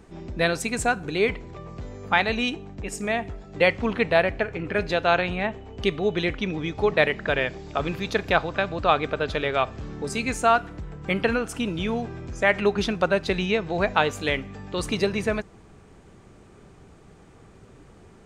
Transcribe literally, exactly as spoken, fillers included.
Then उसी के साथ ब्लेड। फाइनली इसमें डेडपूल के डायरेक्टर इंटरेस्ट जता रही हैं कि वो ब्लेड की मूवी को डायरेक्ट करें। अब इन फ्यूचर क्या होता है वो तो आगे पता चलेगा। उसी के साथ इंटरनल्स की न्यू सेट लोकेशन पता चली है, वो है आइसलैंड। तो उसकी जल्दी से हमें